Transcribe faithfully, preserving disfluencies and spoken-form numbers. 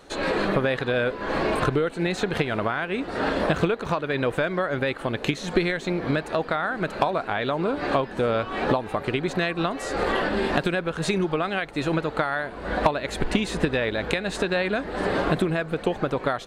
Vanwege de gebeurtenissen begin januari. En gelukkig hadden we in november een week van de crisisbeheersing met elkaar, met alle eilanden, ook de landen van Caribisch Nederland. En toen hebben we gezien hoe belangrijk het is om met elkaar alle expertise te delen en kennis te delen. En toen hebben we toch met elkaar